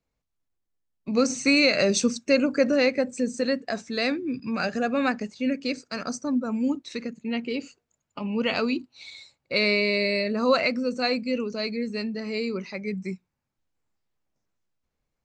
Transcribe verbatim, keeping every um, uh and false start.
بصي، آه، شفت له كده. هي كانت سلسلة أفلام م- أغلبها مع كاترينا كيف. أنا أصلا بموت في كاترينا كيف، أمورة قوي. آه، اللي هو إكزا تايجر وتايجر زندا هي والحاجات دي.